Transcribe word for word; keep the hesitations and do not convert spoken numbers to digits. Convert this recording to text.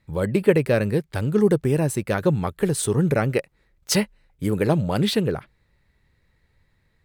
வட்டிக் கடைக்காரங்க தங்களோட பேராசைக்காக மக்கள சுரண்டுறாங்க, ச்சே இவங்கெல்லாம் மனுஷங்களா!